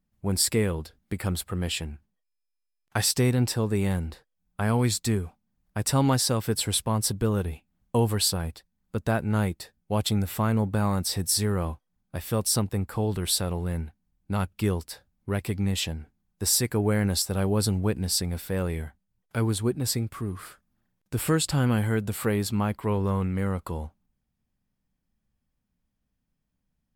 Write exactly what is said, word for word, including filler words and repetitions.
when scaled, becomes permission. I stayed until the end. I always do. I tell myself it's responsibility, oversight, but that night, watching the final balance hit zero, I felt something colder settle in. Not guilt, recognition, the sick awareness that I wasn't witnessing a failure. I was witnessing proof. The first time I heard the phrase microloan miracle,